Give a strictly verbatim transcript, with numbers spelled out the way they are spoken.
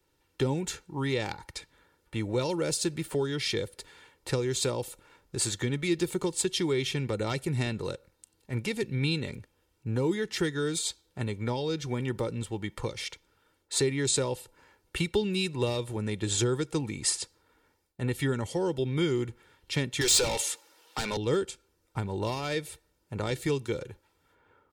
Don't react. Be well rested before your shift. Tell yourself, this is going to be a difficult situation, but I can handle it. And give it meaning. Know your triggers and acknowledge when your buttons will be pushed. Say to yourself, people need love when they deserve it the least. And if you're in a horrible mood, chant to yourself, I'm alert, I'm alive, and I feel good.